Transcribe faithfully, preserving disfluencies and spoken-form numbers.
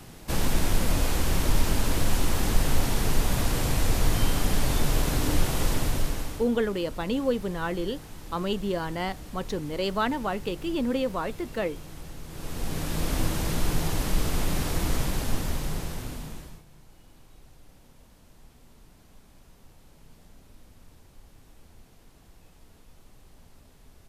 உங்களுடைய பணி ஓய்வு நாளில் அமைதியான மற்றும் நிறைவான வாழ்க்கைக்கு என்னுடைய வாழ்த்துக்கள்.